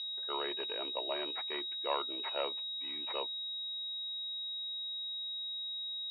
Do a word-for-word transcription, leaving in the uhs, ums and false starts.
decorated, and the landscaped gardens have views of